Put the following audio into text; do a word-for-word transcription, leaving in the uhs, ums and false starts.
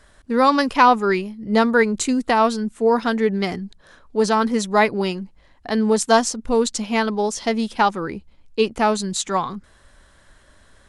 The Roman cavalry, numbering two thousand four hundred men, was on his right wing, and was thus opposed to Hannibal's heavy cavalry, eight thousand strong.